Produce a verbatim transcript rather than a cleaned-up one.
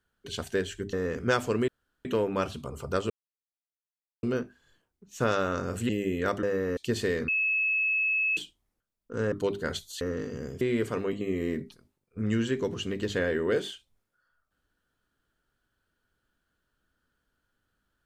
αυτές και με αφορμή το Marzipan φαντάζομαι θα βγει Apple και σε podcast, σε εφαρμογή Music όπως είναι και σε iOS.